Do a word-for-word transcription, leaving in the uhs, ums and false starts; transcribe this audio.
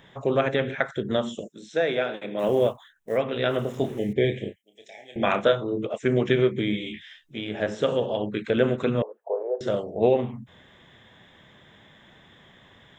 كل واحد يعمل حاجته بنفسه، إزاي يعني؟ ما هو الراجل يعني بيخرج من بيته وبيتعامل مع ده وبيبقى في مدير بي بيهزّقه أو بيكلمه كلمة مش كويسة وهو